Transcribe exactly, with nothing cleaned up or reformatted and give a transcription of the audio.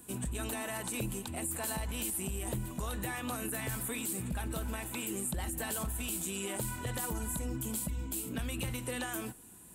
Young guy that jiggy, escalade easy, yeah. Gold diamonds, I am freezing. Can't touch my feelings, lifestyle on Fiji, yeah. Let that one sink in. Now me get it, tell 'em.